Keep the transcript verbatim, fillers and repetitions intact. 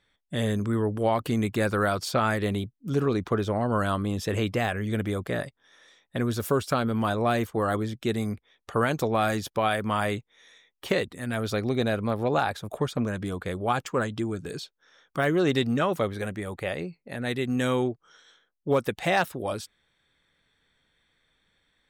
and we were walking together outside, and he literally put his arm around me and said, "Hey, Dad, are you going to be okay?" And it was the first time in my life where I was getting parentalized by my kid. And I was like looking at him, like, relax. Of course I'm going to be okay. Watch what I do with this. But I really didn't know if I was going to be okay. And I didn't know what the path was.